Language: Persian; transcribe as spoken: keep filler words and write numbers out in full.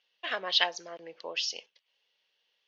همش از من میپرسین؟